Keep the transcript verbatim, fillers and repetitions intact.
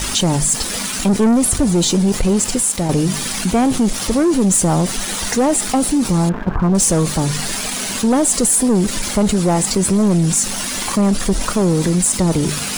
chest, and in this position he paced his study. Then he threw himself, dressed as he was, upon a sofa, less to sleep than to rest his limbs, cramped with cold and study.